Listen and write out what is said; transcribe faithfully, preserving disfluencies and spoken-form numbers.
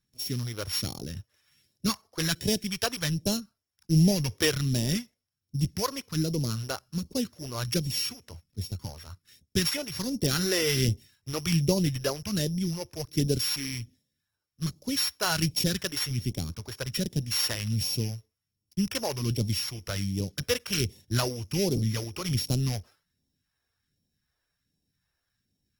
universale. No, quella creatività diventa un modo per me di pormi quella domanda, ma qualcuno ha già vissuto questa cosa? Persino di fronte alle nobildoni di Downton Abbey uno può chiedersi, ma questa ricerca di significato, questa ricerca di senso, in che modo l'ho già vissuta io? E perché l'autore o gli autori mi stanno